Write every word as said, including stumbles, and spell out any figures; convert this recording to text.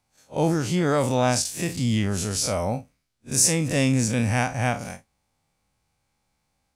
Over here, over the last fifty years or so, the same thing has been ha happening.